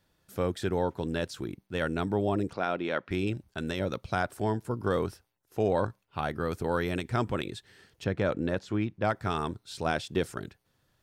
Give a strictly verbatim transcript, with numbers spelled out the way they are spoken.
folks at Oracle NetSuite. They are number one in cloud E R P, and they are the platform for growth for high growth oriented companies. Check out netsuite dot com slash different.